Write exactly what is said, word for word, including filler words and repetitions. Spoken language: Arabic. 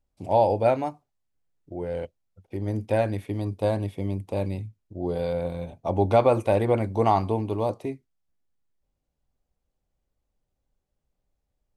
اه اوباما، وفي من تاني في من تاني في من تاني وابو جبل تقريبا الجون عندهم دلوقتي.